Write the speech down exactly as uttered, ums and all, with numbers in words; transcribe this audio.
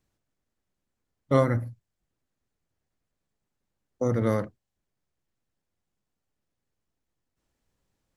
Doğru. Doğru doğru.